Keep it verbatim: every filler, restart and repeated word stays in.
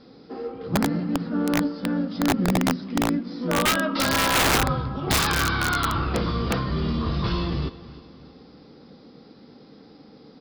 twenty-first century's kids are about.